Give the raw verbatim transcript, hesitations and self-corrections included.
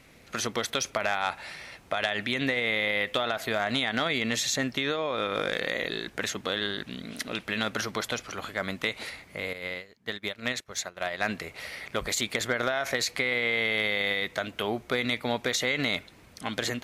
presupuestos para, para el bien de toda la ciudadanía, ¿no? Y en ese sentido el, presupu- el, el pleno de presupuestos, pues lógicamente eh, del viernes pues saldrá adelante. Lo que sí que es verdad es que tanto U P N como P S N han presentado